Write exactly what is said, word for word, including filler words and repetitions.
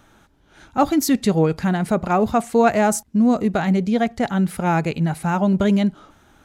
Auch in Südtirol kann ein Verbraucher vorerst nur über eine direkte Anfrage in Erfahrung bringen,